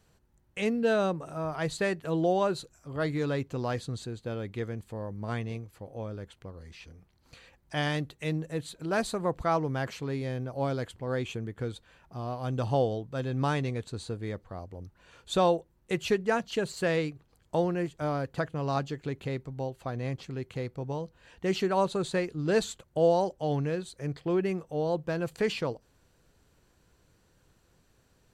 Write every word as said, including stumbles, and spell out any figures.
In the, uh, I said uh, laws regulate the licenses that are given for mining, for oil exploration. And in, it's less of a problem, actually, in oil exploration because uh, on the whole, but in mining, it's a severe problem. So it should not just say owner, uh, technologically capable, financially capable. They should also say list all owners, including all beneficial